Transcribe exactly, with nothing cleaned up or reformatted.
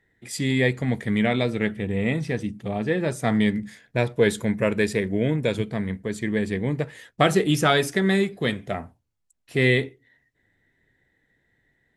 Sí, hay como que mirar las referencias y todas esas, también las puedes comprar de segunda, eso también pues sirve de segunda. Parce, y sabes que me di cuenta que